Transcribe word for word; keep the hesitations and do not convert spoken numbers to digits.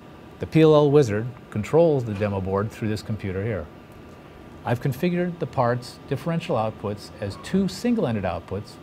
The P L L wizard controls the demo board through this computer here. I've configured the part's differential outputs as two single-ended outputs